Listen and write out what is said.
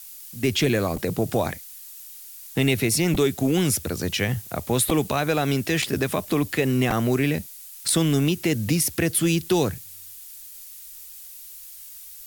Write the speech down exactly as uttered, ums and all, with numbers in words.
de celelalte popoare. În Efeseni doi cu unsprezece, apostolul Pavel amintește de faptul că neamurile sunt numite disprețuitori.